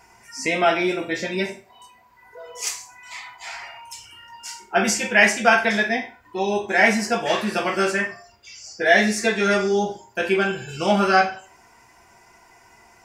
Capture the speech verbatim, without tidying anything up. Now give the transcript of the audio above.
Same आ गई ये location ये। अब इसके प्राइस की बात कर लेते हैं। तो प्राइस इसका बहुत ही ज़बरदस्त है। प्राइस इसका जो है वो तकरीबन नौ हज़ार